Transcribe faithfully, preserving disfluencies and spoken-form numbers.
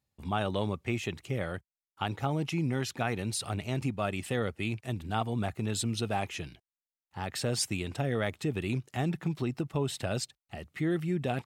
myeloma patient care, oncology nurse guidance on antibody therapy and novel mechanisms of action. Access the entire activity and complete the post-test at peerview dot